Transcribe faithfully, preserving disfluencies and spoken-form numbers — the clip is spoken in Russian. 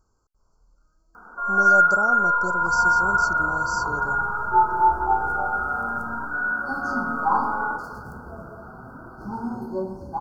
мылодрама первый сезон седьмая серия.